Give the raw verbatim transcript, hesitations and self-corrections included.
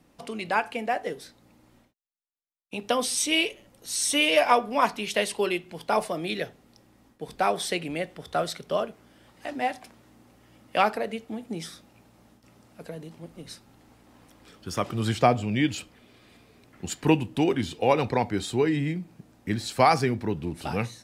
oportunidade quem dá é Deus. Então, se, se algum artista é escolhido por tal família, por tal segmento, por tal escritório, é mérito. Eu acredito muito nisso. Acredito muito nisso. Você sabe que nos Estados Unidos, os produtores olham para uma pessoa e eles fazem o produto, Faz. né?